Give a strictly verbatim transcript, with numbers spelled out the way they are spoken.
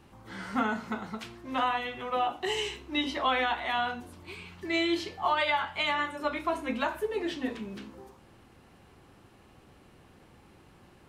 Nein, oder? Nicht euer Ernst. Nicht euer Ernst. Jetzt habe ich fast eine Glatze mir geschnitten.